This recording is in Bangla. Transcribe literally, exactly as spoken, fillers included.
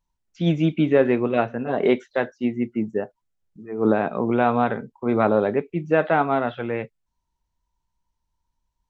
চিজি পিজা যেগুলো আছে না, এক্সট্রা চিজি পিজা যেগুলা, ওগুলা আমার খুবই ভালো লাগে। পিৎজাটা আমার আসলে